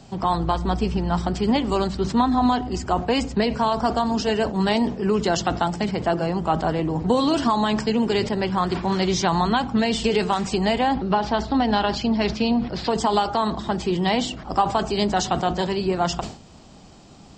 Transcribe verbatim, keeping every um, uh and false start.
Կան բազմաթիվ հիմնախնդիրներ, որոնց լուծման համար իսկապես մեր քաղաքական ուժերը ունեն լուրջ աշխատանքներ հետագայում կատարելու։ Բոլոր համայնքներում գրեթե մեր հանդիպումների ժամանակ մեր երևանցիները բարձրացնում են առաջին հերթին սոցիալական խնդիրներ, կապված իրենց աշխատատեղերի եւ աշխատանքի